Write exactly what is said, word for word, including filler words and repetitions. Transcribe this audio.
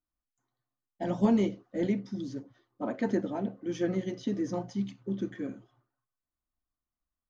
Elle renaît, elle épouse, dans la cathédrale, le jeune héritier des antiques Hautecoeur.